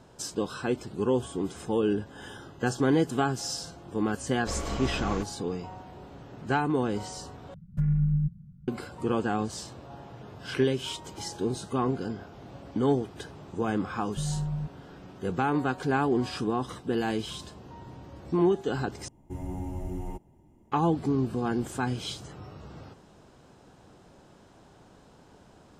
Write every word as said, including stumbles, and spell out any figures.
ist doch heute groß und voll, dass man nicht weiß, wo man zuerst hinschauen soll. Damals, geradeaus, schlecht ist uns gegangen, Not war im Haus. Der Baum war klar und schwach beleicht. Die Mutter hat gesagt, Augen waren feucht.